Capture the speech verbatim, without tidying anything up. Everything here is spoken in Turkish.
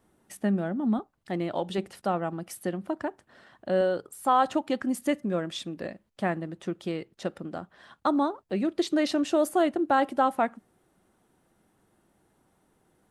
istemiyorum ama hani objektif davranmak isterim fakat e, sağa çok yakın hissetmiyorum şimdi kendimi Türkiye çapında. Ama e, yurt dışında yaşamış olsaydım belki daha farklı